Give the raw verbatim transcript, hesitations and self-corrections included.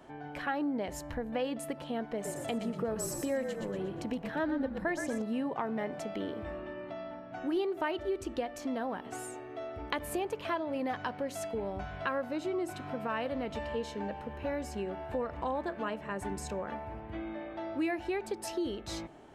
Kindness pervades the campus, and you grow spiritually to become the person you are meant to be. We invite you to get to know us. At Santa Catalina Upper School, our vision is to provide an education that prepares you for all that life has in store. We are here to teach,